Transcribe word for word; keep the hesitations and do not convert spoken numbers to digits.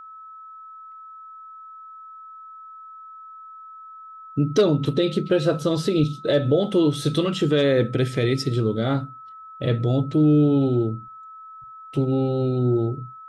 Então, tu tem que prestar atenção no seguinte, é bom tu, se tu não tiver preferência de lugar, é bom tu, tu